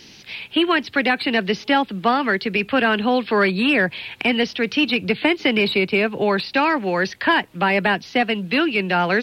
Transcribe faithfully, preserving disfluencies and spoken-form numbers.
He wants production of the stealth bomber to be put on hold for a year and the Strategic Defense Initiative, or Star Wars, cut by about seven billion dollars.